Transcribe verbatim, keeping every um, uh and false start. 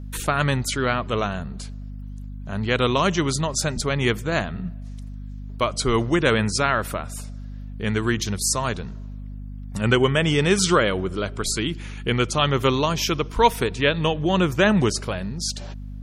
famine throughout the land. And yet Elijah was not sent to any of them, but to a widow in Zarephath in the region of Sidon. And there were many in Israel with leprosy in the time of Elisha the prophet, yet not one of them was cleansed,